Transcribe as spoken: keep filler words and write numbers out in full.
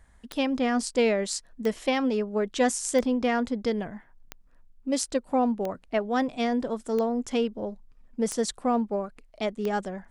He came downstairs. The family were just sitting down to dinner. Mister Kronborg at one end of the long table, Missus Kronborg at the other.